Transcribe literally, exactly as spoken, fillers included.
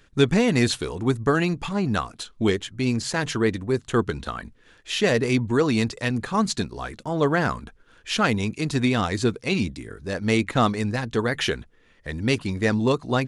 The pan is filled with burning pine knots, which, being saturated with turpentine, shed a brilliant and constant light all around, shining into the eyes of any deer that may come in that direction, and making them look like